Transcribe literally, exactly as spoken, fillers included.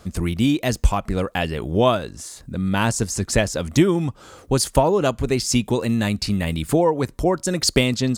In three D, as popular as it was, the massive success of Doom was followed up with a sequel in nineteen ninety-four with ports and expansions